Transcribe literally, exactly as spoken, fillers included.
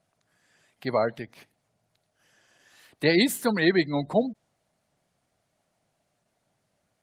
Gewaltig. Der ist zum Ewigen und kommt